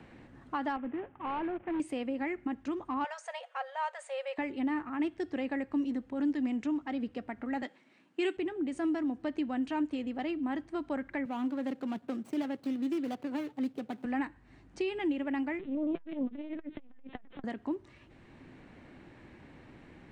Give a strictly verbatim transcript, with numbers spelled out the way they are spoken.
அதாவது ஆலோசனை சேவைகள் மற்றும் ஆலோசனை அல்லாத சேவைகள் என அனைத்து துறைகளுக்கும் இது பொருந்தும் என்றும் அறிவிக்கப்பட்டுள்ளது. இருப்பினும் டிசம்பர் முப்பத்தி ஒன்றாம் தேதி வரை மருத்துவ பொருட்கள் வாங்குவதற்கு மட்டும் சிலவற்றில் விதிவிலக்குகள் அளிக்கப்பட்டுள்ளன. சீன நிறுவனங்கள் தடுப்பதற்கும்